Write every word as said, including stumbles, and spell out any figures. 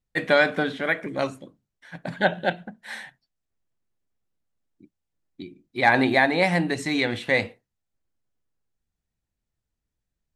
انت انت مش مركز اصلا. يعني يعني ايه هندسيه؟ مش فاهم.